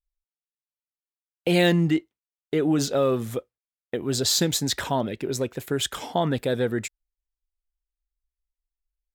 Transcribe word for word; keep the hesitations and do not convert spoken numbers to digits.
And it was of, it was a Simpsons comic. It was like the first comic I've ever